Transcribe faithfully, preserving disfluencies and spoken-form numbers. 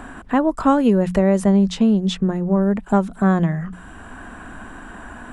I will call you if there is any change, my word of honor.